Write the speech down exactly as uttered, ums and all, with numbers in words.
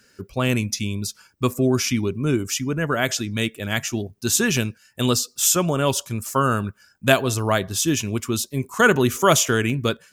planning teams before she would move. She would never actually make an actual decision unless someone else confirmed that was the right decision, which was incredibly frustrating, but